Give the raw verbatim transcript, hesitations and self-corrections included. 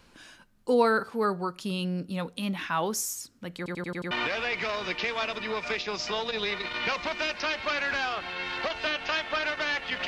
or who are working, you know, in-house, like you're, you're, you're, you're there they go, the K Y W officials slowly leaving. No, put that typewriter down. Put that typewriter back. You